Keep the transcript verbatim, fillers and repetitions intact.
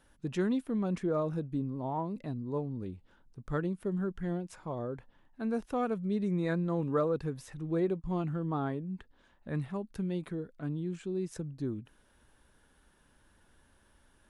The journey from Montreal had been long and lonely, the parting from her parents hard, and the thought of meeting the unknown relatives had weighed upon her mind and helped to make her unusually subdued.